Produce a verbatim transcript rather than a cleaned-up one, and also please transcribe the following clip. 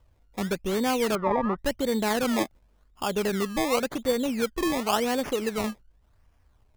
அந்த பேனாவோட விலை முப்பத்தி ரெண்டாயிரமா. அதோட நிப்ப உடைச்சிட்டேன்னு எப்படி என் வாயால சொல்லுவேன்?